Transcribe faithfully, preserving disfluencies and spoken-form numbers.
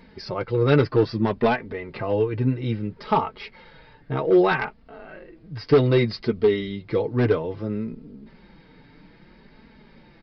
cycle. And then, of course, with my black bean coal, we didn't even touch. Now, all that uh, still needs to be got rid of, and